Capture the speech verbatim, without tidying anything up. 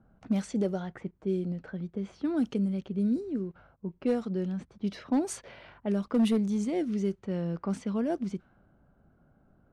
Merci d'avoir accepté notre invitation à Canal Académie, au au cœur de l'Institut de France. Alors comme je le disais, vous êtes, heu, cancérologue, vous êtes